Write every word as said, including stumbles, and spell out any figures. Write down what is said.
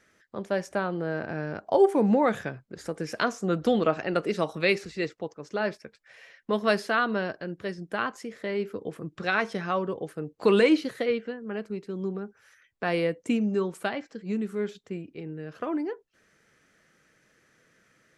Want wij staan uh, uh, overmorgen, dus dat is aanstaande donderdag, en dat is al geweest als je deze podcast luistert, mogen wij samen een presentatie geven of een praatje houden of een college geven, maar net hoe je het wil noemen, bij uh, Team nul vijftig University in uh, Groningen.